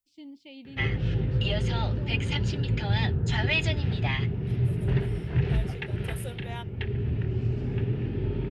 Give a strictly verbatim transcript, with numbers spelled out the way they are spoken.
için şeyliği 이어서 백삼십 미터 앞 좌회전입니다. gerçekten tasarım beğendim.